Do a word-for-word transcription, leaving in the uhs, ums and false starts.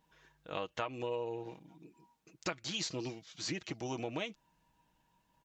Там, там дійсно, ну, звідки були моменти,